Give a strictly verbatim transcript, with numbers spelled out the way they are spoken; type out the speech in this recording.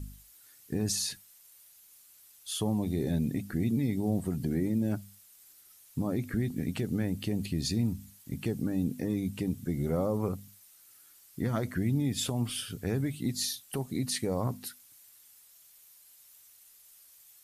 is sommige en ik weet niet, gewoon verdwenen. Maar ik weet niet, ik heb mijn kind gezien. Ik heb mijn eigen kind begraven. Ja, ik weet niet, soms heb ik iets, toch iets gehad.